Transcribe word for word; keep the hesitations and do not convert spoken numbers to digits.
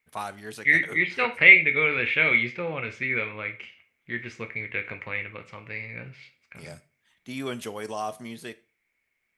five years ago. You're, you're still paying to go to the show. You still want to see them. Like, you're just looking to complain about something, I guess. Yeah. Do you enjoy live music?